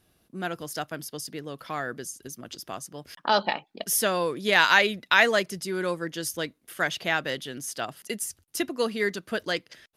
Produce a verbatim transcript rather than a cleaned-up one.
medical stuff, I'm supposed to be low carb as, as much as possible. Okay. Yep. So yeah, I, I like to do it over just like fresh cabbage and stuff. It's typical here to put like